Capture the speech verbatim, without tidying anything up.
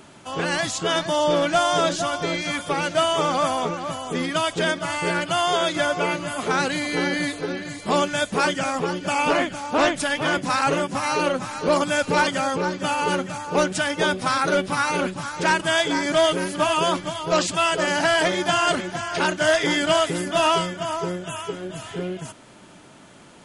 عشق مولا شدی فدا زیرا که معنای بنحری گل پیامبر گلچه پر پر گل پیامبر گلچه پر پر کرده ای رسوا دشمن حیدر کرده ای رسوا